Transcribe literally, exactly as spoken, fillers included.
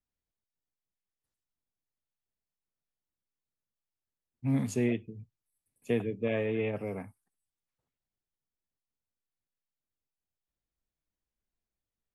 Mm, sí, sí, sí, de, de ahí Herrera.